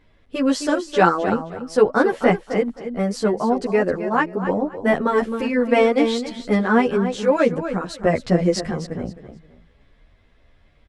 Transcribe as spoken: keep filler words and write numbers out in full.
He was so jolly, so unaffected, and so altogether likable that my fear vanished, and I enjoyed the prospect of his company.